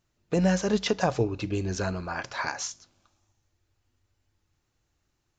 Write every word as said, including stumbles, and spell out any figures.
به نظر چه تفاوتی بین زن و مرد هست؟